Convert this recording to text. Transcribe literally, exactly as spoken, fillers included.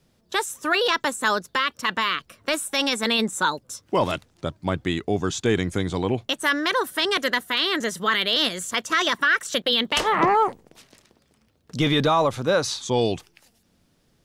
Just three episodes back to back. This thing is an insult. Well, that, that might be overstating things a little. It's a middle finger to the fans is what it is. I tell you, Fox should be in bed. Give you a dollar for this. Sold.